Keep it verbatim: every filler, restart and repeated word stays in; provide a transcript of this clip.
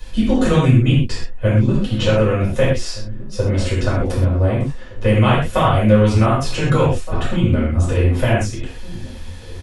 People can only meet and look each other in the face, said Mister Templeton at length. They might find there was not such a gulf between them as they had fancied.